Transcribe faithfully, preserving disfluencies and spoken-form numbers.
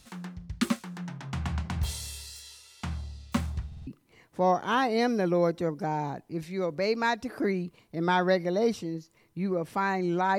For I am the Lord your God. If you obey my decree and my regulations, you will find life.